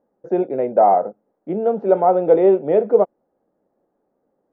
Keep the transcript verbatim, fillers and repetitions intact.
இணைந்தார். இன்னும் சில மாதங்களில் மேற்கு